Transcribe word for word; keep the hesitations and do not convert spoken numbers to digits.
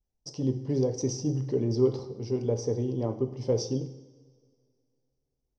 Parce qu'il est plus accessible que les autres jeux de la série, il est un peu plus facile.